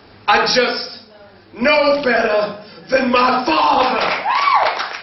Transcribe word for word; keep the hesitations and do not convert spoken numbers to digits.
I just know better than my father.